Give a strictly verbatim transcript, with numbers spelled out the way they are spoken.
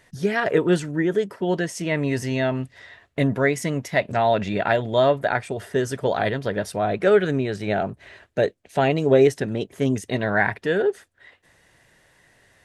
Yeah, it was really cool to see a museum embracing technology. I love the actual physical items, like that's why I go to the museum, but finding ways to make things interactive.